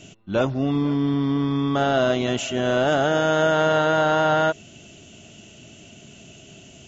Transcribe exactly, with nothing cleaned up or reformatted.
لهم ما يشاءون